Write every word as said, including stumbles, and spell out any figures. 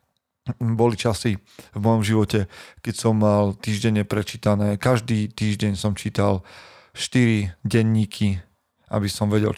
Boli časy v mojom živote, keď som mal týždenne prečítané. Každý týždeň som čítal štyri denníky, aby som vedel,